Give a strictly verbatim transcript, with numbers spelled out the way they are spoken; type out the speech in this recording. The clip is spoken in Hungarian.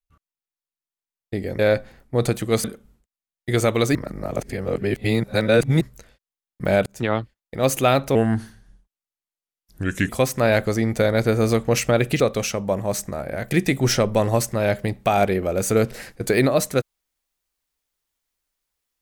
Igen. De mondhatjuk azt, hogy igazából az így mennál a filmvel békén, mert ja. Én azt látom, akik használják az internetet, azok most már egy kicsit tudatosabban használják. Kritikusabban használják, mint pár évvel ezelőtt. Tehát én azt